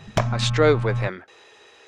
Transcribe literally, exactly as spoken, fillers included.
I strove with him.